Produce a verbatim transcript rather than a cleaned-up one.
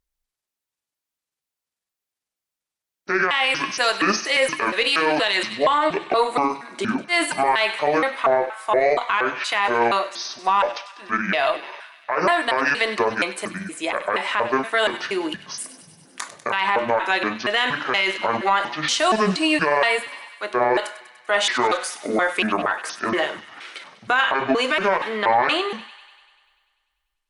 Hey guys, so this is a video that is long overdue. This is my ColourPop fall eyeshadow swatch video. I have not even done into these yet. I've had them for like two weeks. I have not dug into them because I want to show them to you guys without brush strokes or finger marks in them. But I believe I got nine